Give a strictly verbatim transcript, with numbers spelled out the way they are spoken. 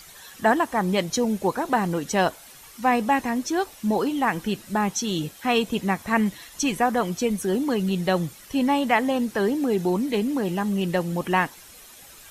Đó là cảm nhận chung của các bà nội trợ. Vài ba tháng trước, mỗi lạng thịt ba chỉ hay thịt nạc thăn chỉ dao động trên dưới mười nghìn đồng, thì nay đã lên tới mười bốn đến mười lăm nghìn đồng một lạng.